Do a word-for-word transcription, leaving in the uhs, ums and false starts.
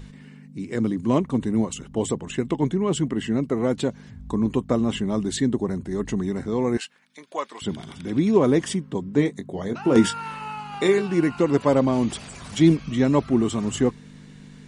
Y Emily Blunt continúa, su esposa, por cierto, continúa su impresionante racha con un total nacional de ciento cuarenta y ocho millones de dólares en cuatro semanas. Debido al éxito de A Quiet Place, el director de Paramount, Jim Giannopoulos, anunció